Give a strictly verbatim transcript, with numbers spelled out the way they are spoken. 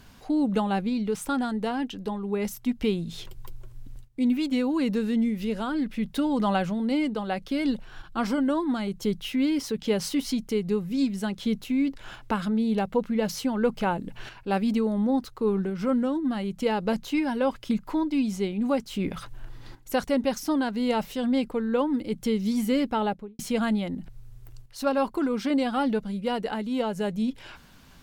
trouble dans la ville de Sanandaj, dans l'ouest du pays. Une vidéo est devenue virale plus tôt dans la journée dans laquelle un jeune homme a été tué, ce qui a suscité de vives inquiétudes parmi la population locale. La vidéo montre que le jeune homme a été abattu alors qu'il conduisait une voiture. Certaines personnes avaient affirmé que l'homme était visé par la police iranienne. C'est alors que le général de brigade Ali Azadi